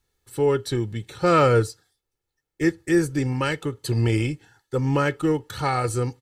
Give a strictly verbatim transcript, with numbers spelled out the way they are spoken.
forward to, because it is the micro, to me, the microcosm